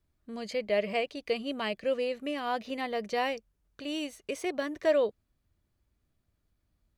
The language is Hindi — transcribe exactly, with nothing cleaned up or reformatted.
मुझे डर है कि कहीं माइक्रोवेव में आग ही न लग जाए। प्लीज़ इसे बंद करो।